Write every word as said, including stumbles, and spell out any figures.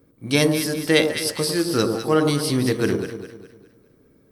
現実って少しずつ心に染みてくる